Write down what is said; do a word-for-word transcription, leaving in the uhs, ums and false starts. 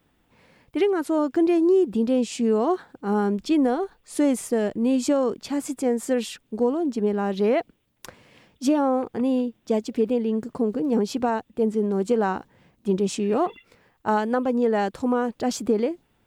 드링아서 근데 니 딘덴슈요 음 지나 스위스 니조 차시젠스 고론 지메라제 제 아니 자치페덴 링크 콩근 양시바 덴진 노지라 딘덴슈요 아 넘버니라 토마 자시델레